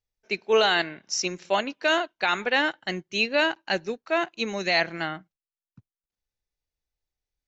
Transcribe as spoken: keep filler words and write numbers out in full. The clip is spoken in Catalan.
S'articula en simfònica, cambra, antiga, educa i moderna.